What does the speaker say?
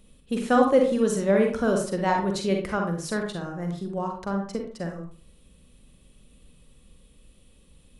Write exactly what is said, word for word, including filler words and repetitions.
He felt that he was very close to that which he had come in search of, and he walked on tiptoe.